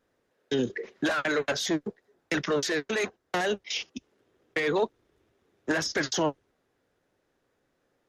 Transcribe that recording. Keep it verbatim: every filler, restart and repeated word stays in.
la valoración del proceso electoral y luego las personas